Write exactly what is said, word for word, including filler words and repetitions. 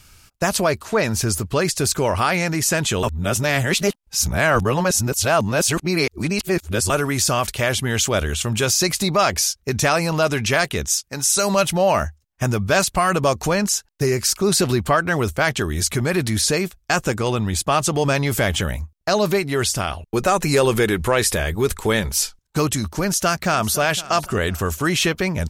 That's why Quince is the place to score high-end essential buttery soft cashmere sweaters from just sixty bucks, Italian leather jackets, and so much more. And the best part about Quince, they exclusively partner with factories committed to safe, ethical, and responsible manufacturing. Elevate your style without the elevated price tag with Quince. Go to quince.com slash upgrade for free shipping and